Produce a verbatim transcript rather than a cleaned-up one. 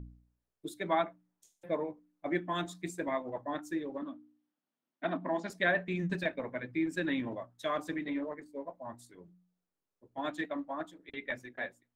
उसके बाद करो, अब ये पांच किससे भाग होगा, पांच से ही होगा ना, है ना। प्रोसेस क्या है, तीन से चेक करो पहले, तीन से नहीं होगा, चार से भी नहीं होगा, किससे होगा, पांच से होगा। तो पांच एक हम पांच, एक ऐसे का ऐसे,